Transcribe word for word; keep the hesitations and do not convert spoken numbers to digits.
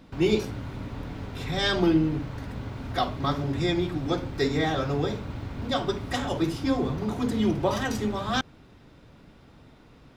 นี่แค่มึงกลับมากรุงเทพนี่กูก็จะแย่แล้วนะเว้ยมึงอยากไปก้าวไปเที่ยวอ่ะมึงควรจะอยู่บ้านสิวะ